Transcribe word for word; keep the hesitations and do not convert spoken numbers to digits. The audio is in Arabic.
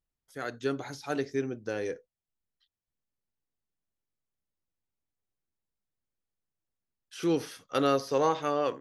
في على الجيم بحس حالي كثير متضايق. شوف، أنا الصراحة